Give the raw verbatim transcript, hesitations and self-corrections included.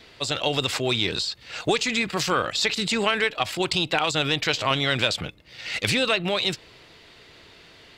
over the four years. Which would you prefer, sixty-two hundred or fourteen thousand of interest on your investment? If you would like more information,